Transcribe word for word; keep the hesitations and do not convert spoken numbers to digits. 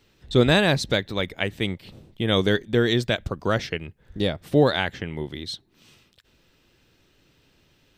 So in that aspect, like, I think, you know, there there is that progression yeah. for action movies.